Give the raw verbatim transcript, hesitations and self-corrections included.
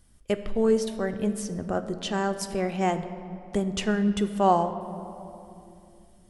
It poised for an instant above the child's fair head, then turned to fall.